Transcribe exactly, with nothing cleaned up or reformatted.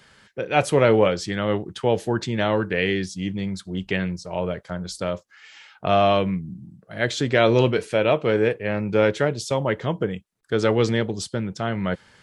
that's what I was, you know, twelve, fourteen hour days, evenings, weekends, all that kind of stuff. Um, I actually got a little bit fed up with it, and I uh, tried to sell my company because I wasn't able to spend the time with my